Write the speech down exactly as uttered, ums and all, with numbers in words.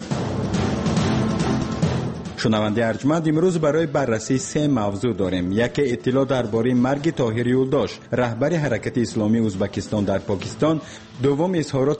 شنونده ارجمند، امروز برای بررسی سه موضوع داریم. یکی اطلاع درباره مرگ طاهر یولداش، رهبر حرکت اسلامی ازبکستان در پاکستان. دوم اظهارات